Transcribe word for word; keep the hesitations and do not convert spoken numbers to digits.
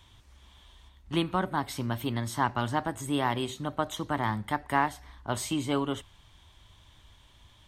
L'import màxim a finançar pels àpats diaris no pot superar en cap cas els sis euros.